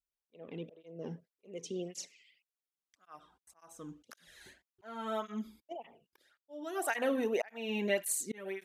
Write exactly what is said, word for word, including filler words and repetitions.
you know, anybody in the in the teens. Oh, that's awesome. Um, yeah. Well, what else? I know we, we. I mean, it's you know we've